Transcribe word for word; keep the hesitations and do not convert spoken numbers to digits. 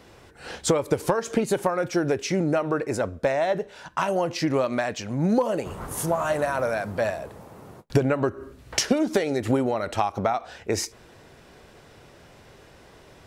So if the first piece of furniture that you numbered is a bed, I want you to imagine money flying out of that bed. The number two thing that we want to talk about is